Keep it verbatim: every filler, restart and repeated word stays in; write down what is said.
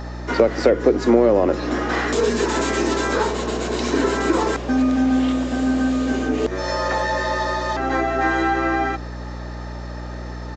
So I can start putting some oil on it.